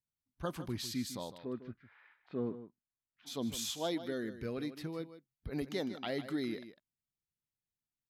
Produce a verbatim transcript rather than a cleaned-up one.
preferably sea salt. So, it's, so some slight variability to it. And again, I agree.